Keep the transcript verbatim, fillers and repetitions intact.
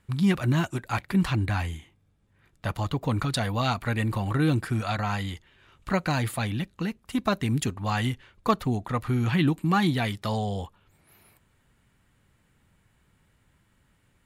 เงียบอันน่าอึดอัดขึ้นทันใดแต่พอทุกคนเข้าใจว่าประเด็นของเรื่องคืออะไรประกายไฟเล็กๆที่ป้าติ๋มจุดไว้ก็ถูกกระพือให้ลุกไหม้ใหญ่โต